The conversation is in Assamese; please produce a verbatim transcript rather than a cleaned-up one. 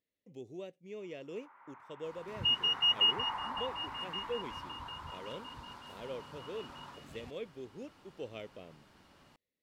বহু আত্মীয় ইয়ালৈ উৎসৱৰ বাবে আহিব আৰু মই উৎসাহিত হৈছোঁ কাৰণ তাৰ অৰ্থ হ'ল যে মই বহুত উপহাৰ পাম।